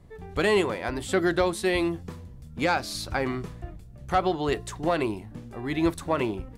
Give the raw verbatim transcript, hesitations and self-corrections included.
But anyway, on the sugar dosing, yes, I'm probably at twenty, a reading of twenty.